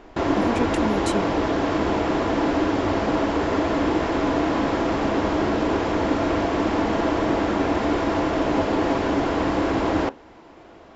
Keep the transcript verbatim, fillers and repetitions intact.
one hundred twenty-two.